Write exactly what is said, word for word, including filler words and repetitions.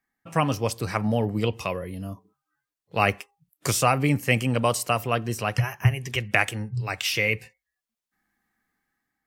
promise was to have more willpower, you know, like, because I've been thinking about stuff like this, like I, I need to get back in like shape.